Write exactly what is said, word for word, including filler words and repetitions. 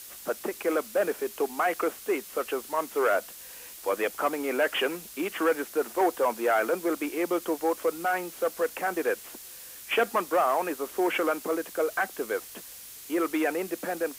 particular benefit to microstates such as Montserrat. For the upcoming election, each registered voter on the island will be able to vote for nine separate candidates. Shetman Brown is a social and political activist. He'll be an independent